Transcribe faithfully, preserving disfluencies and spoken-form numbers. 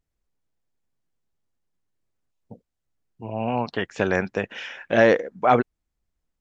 Oh, qué excelente. Eh,